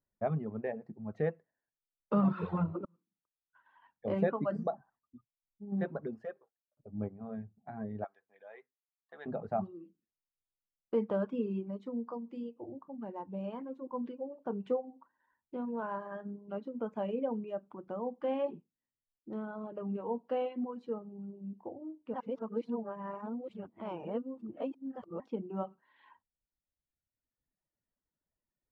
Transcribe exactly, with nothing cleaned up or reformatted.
khá là nhiều vấn đề nữa thì cũng mà chết. Ừ. Mà, kiểu kiểu Ê, sếp không thì cũng vấn bận, sếp ừm, bận đường sếp được mình thôi, ai làm việc người đấy. Thế bên cậu sao? ừm. Bên tớ thì nói chung công ty cũng không phải là bé, nói chung công ty cũng tầm trung. Nhưng mà nói chung tớ thấy đồng nghiệp của tớ ok. Ờ, đồng nghiệp ok, môi trường cũng kiểu thế hợp với chung là môi trường ẻ ấy, phát triển được.